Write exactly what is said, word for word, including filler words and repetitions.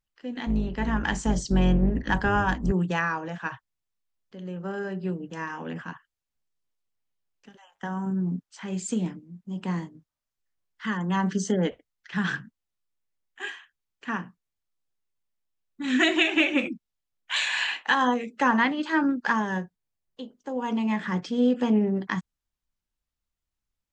ขึ้นอันนี้ก็ทำ assessment แล้วก็อยู่ยาวเลยค่ะ deliver อยู่ยาวเลยค่ะก็เลยต้องใช้เสียงในการหางานพิเศษค่ะค่ะเอ่อก่อนหน้านี้ทำเอ่ออีกตัวหนึ่งอะค่ะที่เป็น